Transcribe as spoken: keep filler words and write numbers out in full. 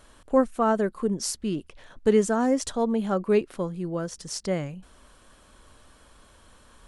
Poor father couldn't speak, but his eyes told me how grateful he was to stay.